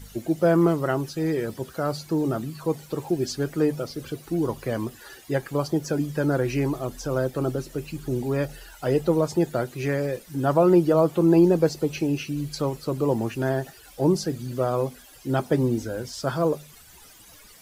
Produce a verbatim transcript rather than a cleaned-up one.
Ukupem v rámci podcastu Na východ trochu vysvětlit asi před půl rokem, jak vlastně celý ten režim a celé to nebezpečí funguje. A je to vlastně tak, že Navalny dělal to nejnebezpečnější, co, co bylo možné. On se díval na peníze, sahal